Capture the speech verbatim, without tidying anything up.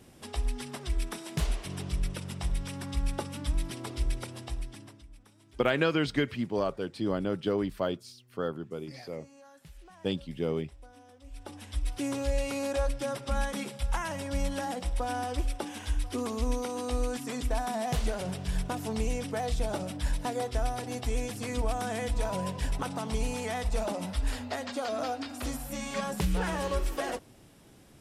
But I know there's good people out there too. I know Joey fights for everybody. Yeah. So thank you, Joey. The way you rock your body, I will like Bobby. Ooh, sister, enjoy. My for me pressure. I get all the things you want, enjoy. My for me, enjoy. Enjoy. See, see your smile effect.